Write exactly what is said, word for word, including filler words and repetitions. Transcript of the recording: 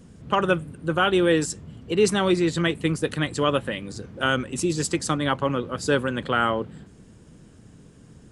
part of the the value is it is now easier to make things that connect to other things. Um, it's easier to stick something up on a, a server in the cloud.